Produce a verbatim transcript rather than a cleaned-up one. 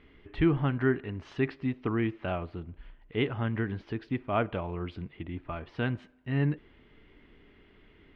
two hundred sixty-three thousand eight hundred sixty-five dollars and eighty-five cents in